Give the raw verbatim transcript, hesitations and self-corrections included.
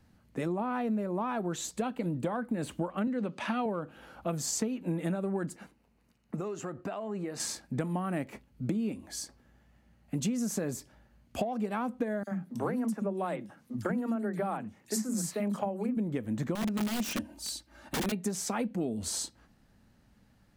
They lie and they lie. We're stuck in darkness. We're under the power of Satan. In other words, those rebellious, demonic beings. And Jesus says, Paul, get out there, bring them to the light, bring them under God. This is the same call we've been given, to go into the nations and make disciples.